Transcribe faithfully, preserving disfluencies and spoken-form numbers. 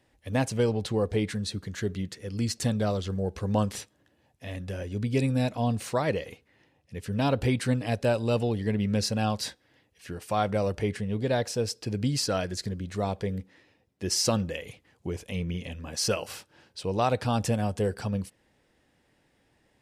And that's available to our patrons who contribute at least ten dollars or more per month. And uh, you'll be getting that on Friday. And if you're not a patron at that level, you're going to be missing out. If you're a five dollars patron, you'll get access to the B-side that's going to be dropping this Sunday with Amy and myself. So a lot of content out there coming.